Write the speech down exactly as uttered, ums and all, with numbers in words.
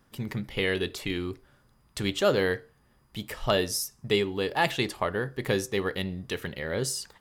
can compare the two to each other because they live. Actually, it's harder because they were in different eras.